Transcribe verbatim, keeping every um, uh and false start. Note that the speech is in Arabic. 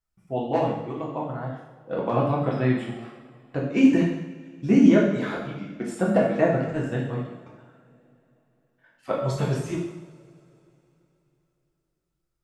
والله! يقول لك آه، ما أنا عارف. وقناة هاكر زيي تشوف. طَب إيه ده؟ ليه يا ابني حبيبي، بتستمتع باللعبة كده إزاي طيب؟ فمستفزين.